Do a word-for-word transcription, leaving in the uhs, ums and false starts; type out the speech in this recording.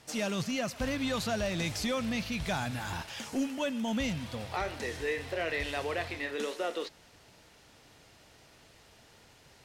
Y a los días previos a la elección mexicana. Un buen momento. Antes de entrar en la vorágine de los datos